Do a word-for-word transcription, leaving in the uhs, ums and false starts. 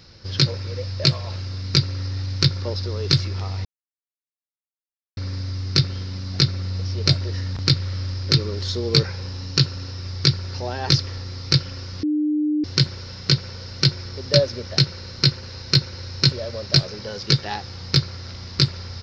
which won't get it at all. Pulse delay is too high. Let's see about this. There's a little silver clasp. It does get that. The I one thousand does get that.